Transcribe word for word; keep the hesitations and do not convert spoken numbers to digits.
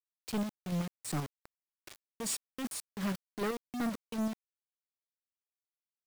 tinapay my soul. The spirits who have flown on the wings